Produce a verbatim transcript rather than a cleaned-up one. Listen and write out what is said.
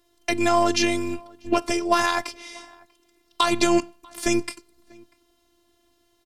acknowledging what they lack. I don't think